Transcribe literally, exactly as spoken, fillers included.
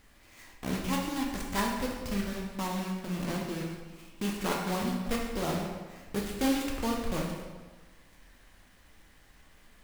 And catching up a stack of timber falling from the old roof, he struck one quick blow, which finished poor Torth.